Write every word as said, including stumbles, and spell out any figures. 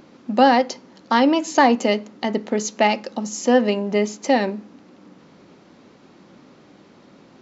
but I'm excited at the prospect of serving this term.